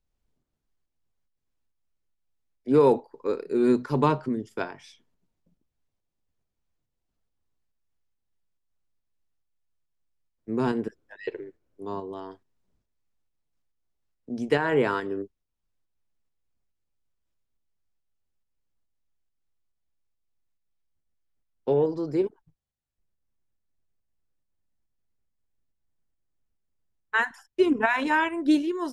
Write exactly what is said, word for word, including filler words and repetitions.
Yok, e, e, kabak mücver. Ben de severim valla. Gider yani. Oldu değil mi? Ben tutayım. Ben yarın geleyim o